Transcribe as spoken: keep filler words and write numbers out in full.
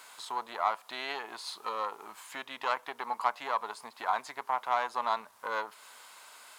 So, die AfD ist äh, für die direkte Demokratie, aber das ist nicht die einzige Partei, sondern äh,